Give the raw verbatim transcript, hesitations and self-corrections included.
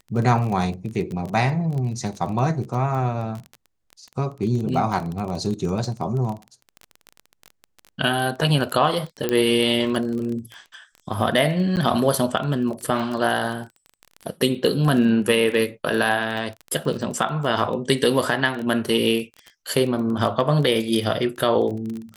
Bên ông ngoài cái việc mà bán sản phẩm mới thì có có kiểu như là bảo hành hoặc là sửa chữa sản phẩm luôn không? À, tất nhiên là có chứ, tại vì mình, mình họ đến họ mua sản phẩm mình, một phần là họ tin tưởng mình về về gọi là chất lượng sản phẩm, và họ cũng tin tưởng vào khả năng của mình, thì khi mà họ có vấn đề gì họ yêu cầu